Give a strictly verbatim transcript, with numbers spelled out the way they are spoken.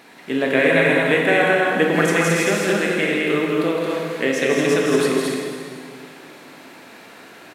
En la cadena completa de comercialización desde que el producto eh, se comienza a producir.